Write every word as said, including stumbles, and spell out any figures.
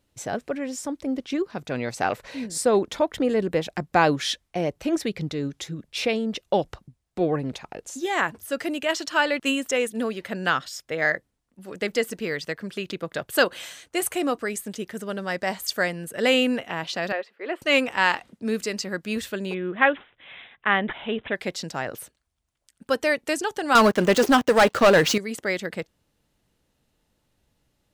yourself, but it is something that you have done yourself. Mm. So talk to me a little bit about uh, things we can do to change up boring tiles. Yeah. So can you get a tiler these days? No, you cannot. They are They've disappeared. They're completely booked up. So this came up recently because one of my best friends, Elaine, uh, shout out if you're listening, uh, moved into her beautiful new house and hates her kitchen tiles. But there, there's nothing wrong with them. They're just not the right colour. She resprayed her kitchen.